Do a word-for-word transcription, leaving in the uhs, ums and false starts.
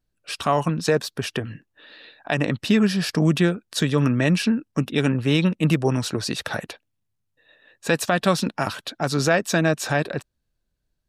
Strauchen selbst bestimmen. Eine empirische Studie zu jungen Menschen und ihren Wegen in die Wohnungslosigkeit. Seit zweitausendacht, also seit seiner Zeit als